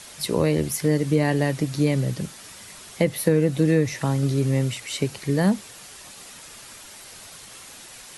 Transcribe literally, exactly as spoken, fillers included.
Hiç o elbiseleri bir yerlerde giyemedim. Hepsi öyle duruyor şu an giyilmemiş bir şekilde.